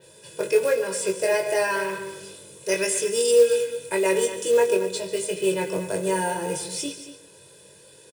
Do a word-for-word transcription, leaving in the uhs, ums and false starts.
Porque bueno, se trata de recibir a la víctima que muchas veces viene acompañada de sus hijos.